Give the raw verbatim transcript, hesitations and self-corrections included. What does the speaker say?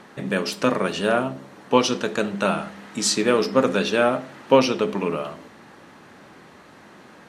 Si veus terrejar, posa't a cantar, i si veus verdejar, posa't a plorar.